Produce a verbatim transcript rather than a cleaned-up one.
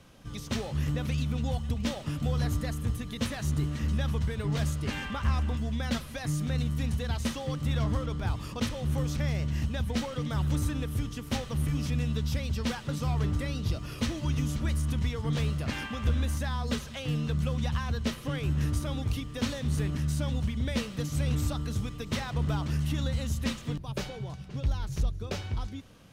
Squall. Never even walked the walk, more or less destined to get tested. Never been arrested. My album will manifest many things that I saw, did or heard about, or told firsthand. Never word of mouth. What's in the future for the fusion and the change of rappers are in danger? Who will use wits to be a remainder when the missile is aimed to blow you out of the frame? Some will keep their limbs in, some will be maimed. The same suckers with the gab about killer instincts with my foa. Realize, sucker, I be